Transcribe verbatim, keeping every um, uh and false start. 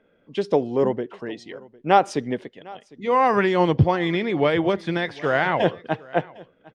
just a little bit crazier, not significantly. You're already on the plane anyway. What's an extra hour?